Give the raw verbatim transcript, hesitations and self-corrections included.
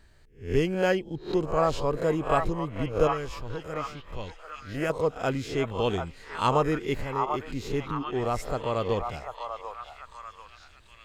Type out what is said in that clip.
বেংলাই উত্তরপাড়া সরকারি প্রাথমিক বিদ্যালয়ের সহকারী শিক্ষক লিয়াকত আলী শেখ বলেন, আমাদের এখানে একটি সেতু ও রাস্তা করা দরকার।